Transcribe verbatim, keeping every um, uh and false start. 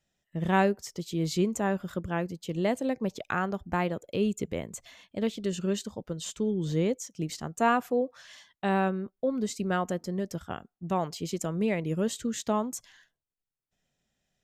ruikt, dat je je zintuigen gebruikt, dat je letterlijk met je aandacht bij dat eten bent. En dat je dus rustig op een stoel zit, het liefst aan tafel, um, om dus die maaltijd te nuttigen. Want je zit dan meer in die rusttoestand.